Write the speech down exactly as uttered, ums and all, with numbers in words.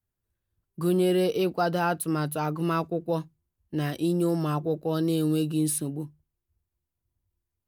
gụnyere ịkwado atụmatụ agụmakwụkwọ na inye ụmụ akwụkwọ na-enweghị nsogbu.